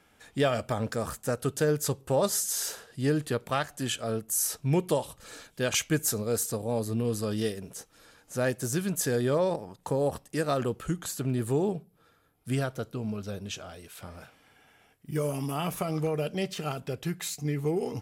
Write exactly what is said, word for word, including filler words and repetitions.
Ja, Herr Pankert, das Hotel zur Post gilt ja praktisch als Mutter der Spitzenrestaurants in unserer Gegend. Seit den siebziger Jahren kocht ihr halt auf höchstem Niveau. Wie hat das damals eigentlich angefangen? Ja, am Anfang war das nicht gerade das höchste Niveau.